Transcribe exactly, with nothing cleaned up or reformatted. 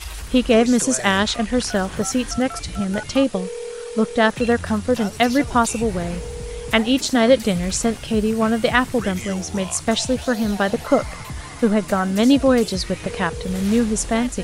He gave Missus Ashe and herself the seats next to him at table, looked after their comfort in every possible way, and each night at dinner sent Katie one of the apple dumplings made specially for him by the cook, who had gone many voyages with the captain and knew his fancy.